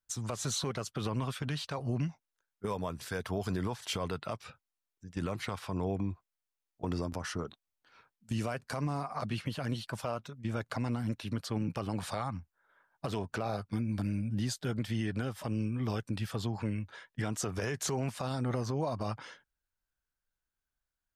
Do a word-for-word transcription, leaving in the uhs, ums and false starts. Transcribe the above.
Was ist so das Besondere für dich da oben? Ja, man fährt hoch in die Luft, schaltet ab, sieht die Landschaft von oben und ist einfach schön. Wie weit kann man, habe ich mich eigentlich gefragt, wie weit kann man eigentlich mit so einem Ballon fahren? Also klar, man, man liest irgendwie ne, von Leuten, die versuchen, die ganze Welt zu umfahren oder so, aber